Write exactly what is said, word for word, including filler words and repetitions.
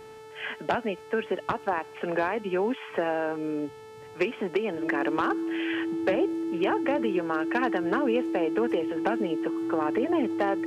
Baznīcas turis ir atvērts un gaida jūs um, visas dienas garumā, bet, ja gadījumā kādam nav iespēja doties uz baznīcu klātienē, tad